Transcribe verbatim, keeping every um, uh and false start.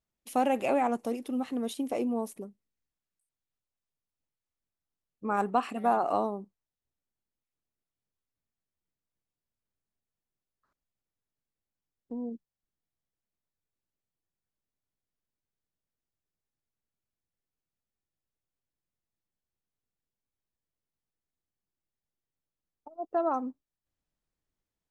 نتفرج قوي على الطريق طول ما احنا ماشيين في اي مواصلة. مع البحر بقى، اه. مم. اه طبعا.